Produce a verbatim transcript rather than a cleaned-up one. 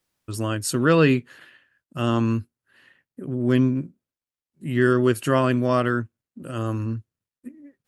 those lines. So really, um, when you're withdrawing water, um,